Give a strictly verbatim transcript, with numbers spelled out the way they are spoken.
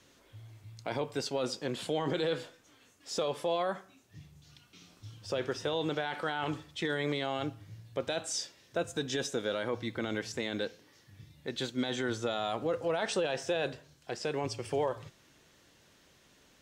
I hope this was informative so far. Cypress Hill in the background cheering me on, but that's that's the gist of it. I hope you can understand it. It just measures uh, what what actually I said I said once before.